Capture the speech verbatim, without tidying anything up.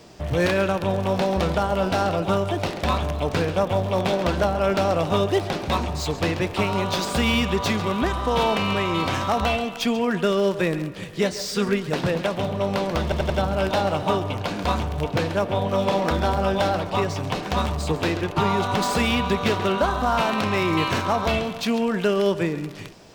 Well, I wanna, wanna, lotta, lotta love it. Oh, well, I wanna, wanna, lotta, lotta hug it. So, baby, can't you see that you were meant for me? I want your loving, yes, sirree. Oh, well, I wanna, wanna, lotta, lotta hug it. Oh, well, I wanna, wanna, lotta, lotta kissing. So, baby, please proceed to give the love I need. I want your loving.